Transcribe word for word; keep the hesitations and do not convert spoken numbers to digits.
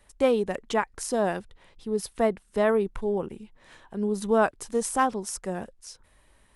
day that Jack served he was fed very poorly, and was worked to the saddle-skirts.